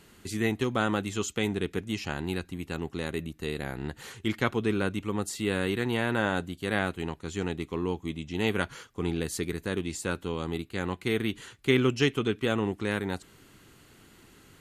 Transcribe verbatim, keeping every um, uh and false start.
Presidente Obama di sospendere per dieci anni l'attività nucleare di Teheran. Il capo della diplomazia iraniana ha dichiarato in occasione dei colloqui di Ginevra con il segretario di Stato americano Kerry che l'oggetto del piano nucleare nazionale